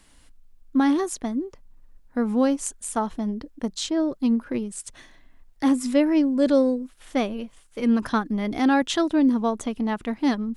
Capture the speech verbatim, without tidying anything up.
My husband," her voice softened, the chill increased, "has very little faith in the continent, and our children have all taken after him